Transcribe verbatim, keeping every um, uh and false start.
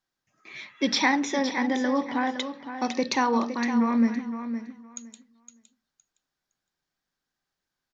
The chancel and the lower part of the tower are Norman.